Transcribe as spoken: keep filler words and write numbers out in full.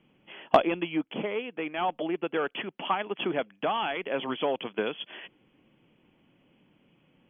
Uh, in the U K, they now believe that there are two pilots who have died as a result of this.